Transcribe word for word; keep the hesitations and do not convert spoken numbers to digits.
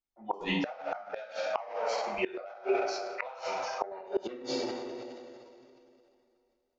comoditat envers altres bioteràpics clàssics com els agents